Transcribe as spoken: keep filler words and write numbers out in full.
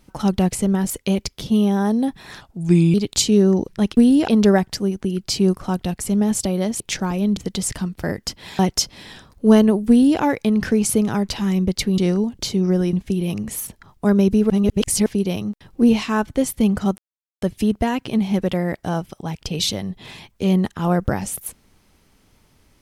clogged ducts and mess, it can lead to, like, we indirectly lead to clogged ducts and mastitis, try and the discomfort. But when we are increasing our time between two to really feedings, or maybe we're doing a mixed feeding, we have this thing called the feedback inhibitor of lactation in our breasts.